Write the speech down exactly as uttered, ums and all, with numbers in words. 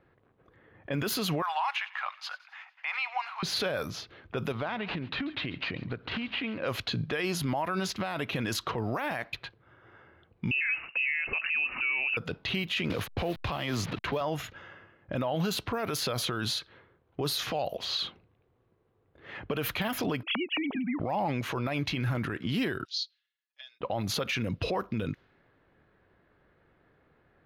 And this is where logic comes in. Anyone who says that the Vatican two teaching, the teaching of today's modernist Vatican, is correct, that the teaching of Pope Pius the twelfth and all his predecessors was false. But if Catholic teaching can be wrong for nineteen hundred years, and on such an important and